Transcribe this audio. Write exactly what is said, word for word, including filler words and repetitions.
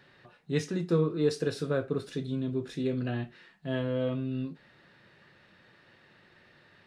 Jestli to je stresové prostředí nebo příjemné. Um,